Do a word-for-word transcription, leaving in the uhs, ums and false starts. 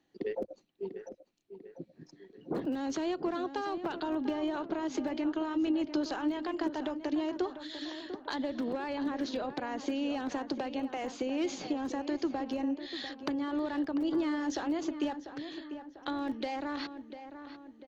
Nah, saya kurang tahu Pak kalau biaya operasi bagian kelamin itu, soalnya kan kata dokternya itu ada dua yang harus dioperasi, yang satu bagian tesis, yang satu itu bagian penyaluran kemihnya. Soalnya setiap uh, daerah